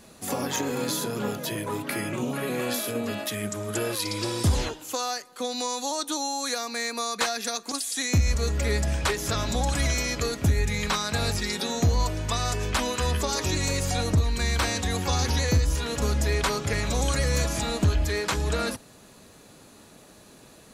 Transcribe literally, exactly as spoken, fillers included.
Facesse battere che non resta batte pure si non fai come vuoi tu, a me mi piace così perché resta a morire per te rimane si tu ma tu non facessi per me mentre io facessi per te perché morire